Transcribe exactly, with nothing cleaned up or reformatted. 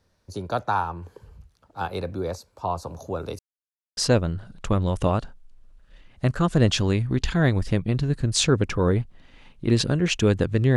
จริงก็ตาม เอ ดับเบิลยู เอส พอสมควรเลย seven. Twemlow thought. And confidentially retiring with him into the conservatory, it is understood that Venerian